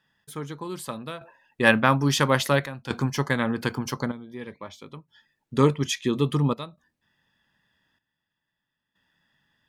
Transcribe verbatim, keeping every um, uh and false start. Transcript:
Soracak olursan da yani ben bu işe başlarken takım çok önemli, takım çok önemli diyerek başladım. Dört buçuk yılda durmadan